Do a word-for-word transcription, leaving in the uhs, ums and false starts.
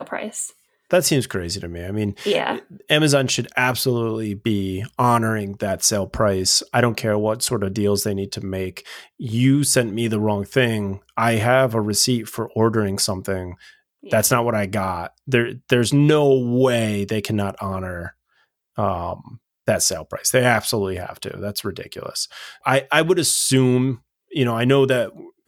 price. That seems crazy to me. I mean, yeah. Amazon should absolutely be honoring that sale price. I don't care what sort of deals they need to make. You sent me the wrong thing. I have a receipt for ordering something. Yeah. That's not what I got. There, there's no way they cannot honor um, that sale price. They absolutely have to. That's ridiculous. I, I would assume, you know, I know that